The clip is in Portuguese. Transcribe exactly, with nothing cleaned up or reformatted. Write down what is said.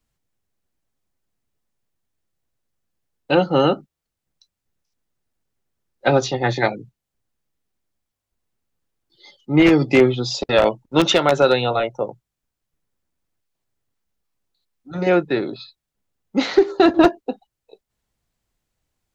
Aham, ela tinha rasgado. Meu Deus do céu. Não tinha mais aranha lá, então. Meu Deus.